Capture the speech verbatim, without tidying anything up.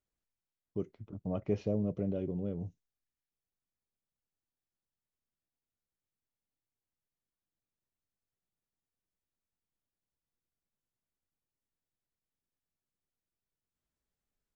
porque pues, por más que sea, uno aprende algo nuevo.